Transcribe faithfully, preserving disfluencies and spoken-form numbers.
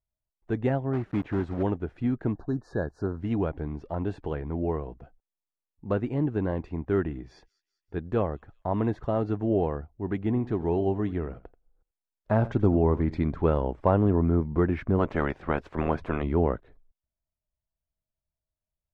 The gallery features one of the few complete sets of V-weapons on display in the world. By the end of the nineteen thirties, the dark, ominous clouds of war were beginning to roll over Europe. After the War of eighteen twelve finally removed British military threats from western New York,